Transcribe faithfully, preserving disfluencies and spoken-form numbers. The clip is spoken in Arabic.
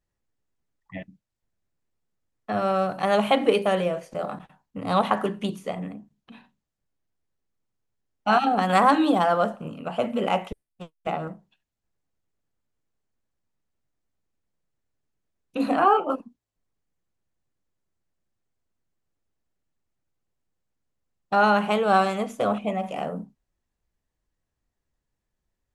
آه انا بحب ايطاليا بصراحه، انا اروح اكل بيتزا هناك. اه انا همي على بطني، بحب الاكل أوي. اه اه حلوه، انا نفسي اروح هناك قوي.